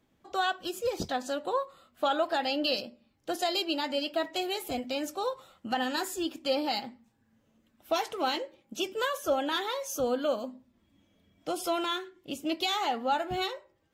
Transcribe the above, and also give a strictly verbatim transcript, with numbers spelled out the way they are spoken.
तो आप इसी स्ट्रक्चर को फॉलो करेंगे। तो चलिए बिना देरी करते हुए सेंटेंस को बनाना सीखते हैं। फर्स्ट वन, जितना सोना है सो लो। तो सोना इसमें क्या है, वर्ब है।